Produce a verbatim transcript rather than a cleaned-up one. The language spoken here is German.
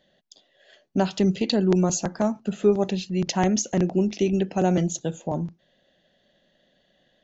Nach dem Peterloo-Massaker befürwortete die "Times" eine grundlegende Parlamentsreform.